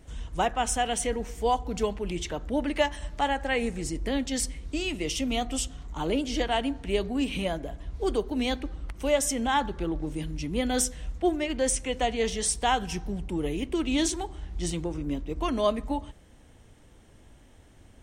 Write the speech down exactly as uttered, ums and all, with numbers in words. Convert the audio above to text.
vai passar a ser o foco de uma política pública para atrair visitantes e investimentos, além de gerar emprego e renda. O documento foi assinado pelo governo de Minas por meio das Secretarias de Estado de Cultura e Turismo, Desenvolvimento Econômico